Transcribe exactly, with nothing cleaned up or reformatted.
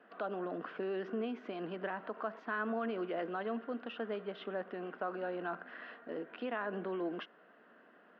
Tanulunk főzni, szénhidrátokat számolni, ugye ez nagyon fontos az Egyesületünk tagjainak, kirándulunk.